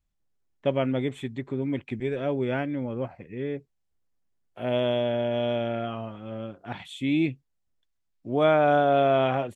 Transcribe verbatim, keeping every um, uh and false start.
طبعا ما اجيبش الديك الام الكبير قوي يعني، واروح ايه، آه، احشيه. و